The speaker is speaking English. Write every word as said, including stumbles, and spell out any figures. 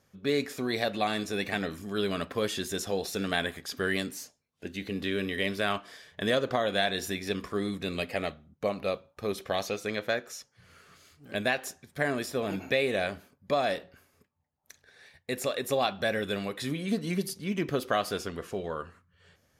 big three headlines that they kind of really want to push is this whole cinematic experience that you can do in your games now. And the other part of that is these improved and like kind of bumped up post-processing effects. And that's apparently still in beta, but it's it's a lot better than what, because you could you could you do post processing before,